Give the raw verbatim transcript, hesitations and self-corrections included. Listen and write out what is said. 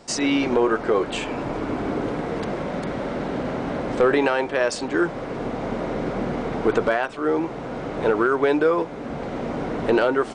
C motor coach, thirty-nine passenger, with a bathroom and a rear window and under